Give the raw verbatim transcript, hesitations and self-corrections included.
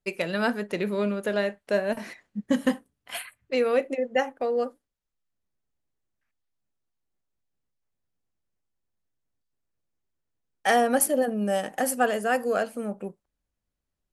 بيكلمها في التليفون وطلعت بيموتني من الضحك والله. آه مثلا، اسف على الازعاج والف مبروك.